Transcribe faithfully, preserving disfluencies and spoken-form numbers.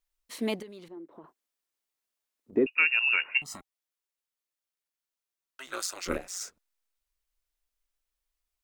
mai deux mille vingt-trois. Los Angeles.